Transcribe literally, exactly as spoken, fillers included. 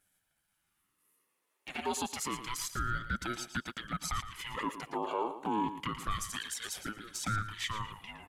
You can also send us the details to the website if you have the know-how, but get fast access for the service show.